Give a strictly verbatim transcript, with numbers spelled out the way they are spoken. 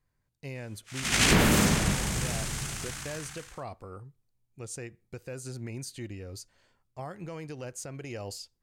And we know that Bethesda proper, let's say Bethesda's main studios, aren't going to let somebody else